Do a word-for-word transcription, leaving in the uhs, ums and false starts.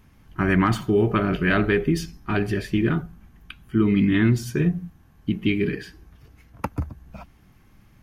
Además jugó para el Real Betis, Al-Jazira, Fluminense y Tigres.